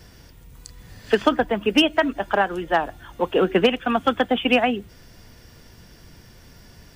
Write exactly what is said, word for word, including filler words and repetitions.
في السلطة التنفيذية تم إقرار وزارة، وكذلك فما سلطة تشريعية.